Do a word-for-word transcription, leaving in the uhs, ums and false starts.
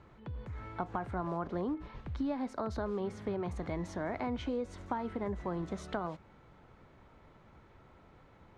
Apart from modeling, Kia has also made fame as a dancer, and she is five feet and four inches tall.